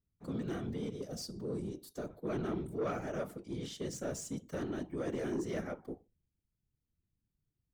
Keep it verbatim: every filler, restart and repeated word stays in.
kumi na mbili asubuhi tutakuwa na mvua halafu ishe saa sita na jua lianzia hapo.